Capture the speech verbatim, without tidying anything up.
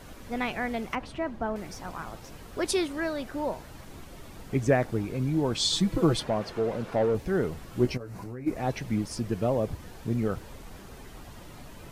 then I earn an extra bonus allowance, which is really cool. Exactly, and you are super responsible and follow through, which are great attributes to develop when you're